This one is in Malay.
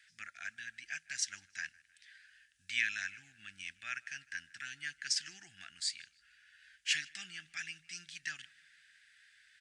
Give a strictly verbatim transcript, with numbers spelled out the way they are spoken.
berada di atas lautan. Dia lalu menyebarkan tenteranya ke seluruh manusia. Syaitan yang paling tinggi dari